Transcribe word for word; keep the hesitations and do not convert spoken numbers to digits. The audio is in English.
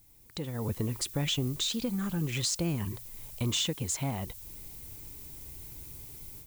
Looked at her with an expression she did not understand and shook his head.